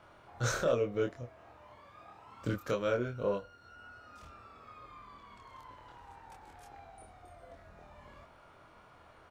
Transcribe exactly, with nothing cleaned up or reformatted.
Ale beka. Tryb kamery, o.